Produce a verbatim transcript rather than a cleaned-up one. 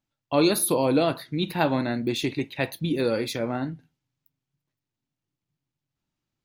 آیا سوالات می توانند به شکل کتبی ارائه شوند؟